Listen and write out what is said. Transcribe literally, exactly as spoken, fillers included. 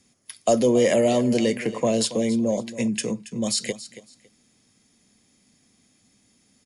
Other way around the lake requires going north into Muscat.